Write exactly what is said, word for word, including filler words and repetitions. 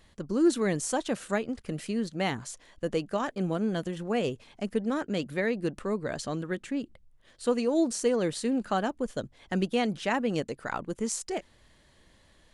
The Blues were in such a frightened, confused mass that they got in one another's way and could not make very good progress on the retreat. So the old sailor soon caught up with them and began jabbing at the crowd with his stick.